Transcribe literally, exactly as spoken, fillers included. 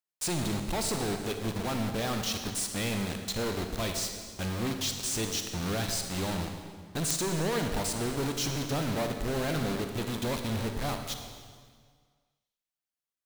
It seemed impossible that with one bound she could span that terrible place and reach the sedged morass beyond, and still more impossible that it should be done by the poor animal with Hetty Dot in her pouch.